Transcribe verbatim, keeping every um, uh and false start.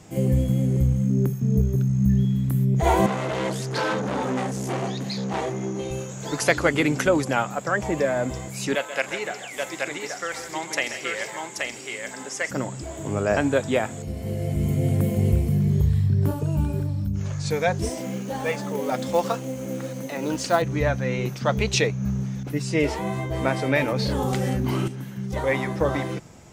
Looks like we're getting close now. Apparently the Ciudad Perdida, Ciudad Perdida is first mountain here, mountain here, and the second one on the left. And the, yeah. So that's a place called La Troja, and inside we have a trapiche. This is más o menos where you probably